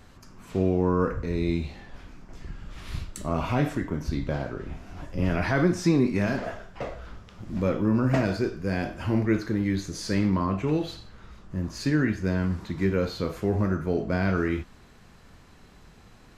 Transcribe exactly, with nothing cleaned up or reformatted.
for a, a high frequency battery. And I haven't seen it yet, but rumor has it that HomeGrid's going to use the same modules and series them to get us a four hundred volt battery